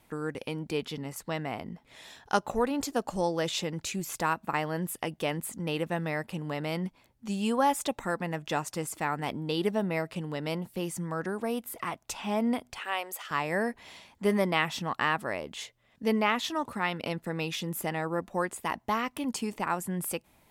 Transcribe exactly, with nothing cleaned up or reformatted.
Indigenous women. According to the Coalition to Stop Violence Against Native American Women, the U S Department of Justice found that Native American women face murder rates at ten times higher than the national average. The National Crime Information Center reports that back in two thousand six,